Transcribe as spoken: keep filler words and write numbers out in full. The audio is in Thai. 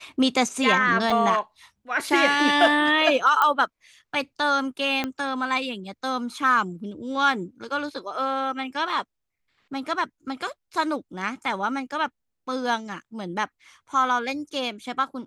มีแต่เสีอย่ายงเงิบอนน่ะอกว่าใช่เสียเงิน อ้อเอาแบบไปเติมเกมเติมอะไรอย่างเงี้ยเติมฉ่ำคุณอ้วนแล้วก็รู้สึกว่าเออมันก็แบบมันก็แบบมันก็สนุกนะแต่ว่ามันก็แบบเปลืองอ่ะเหมือนแบบพอเราเล่นเกมใช่ปะคุณ